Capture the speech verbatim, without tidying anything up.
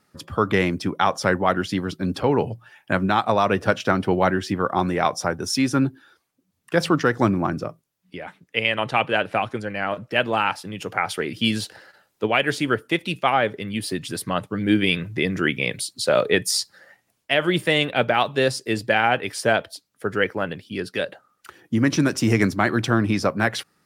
per game to outside wide receivers in total and have not allowed a touchdown to a wide receiver on the outside this season. Guess where Drake London lines up? Yeah. And on top of that, the Falcons are now dead last in neutral pass rate. He's the wide receiver fifty-five in usage this month, removing the injury games. So it's everything about this is bad except for Drake London. He is good. You mentioned that T. Higgins might return. He's up next.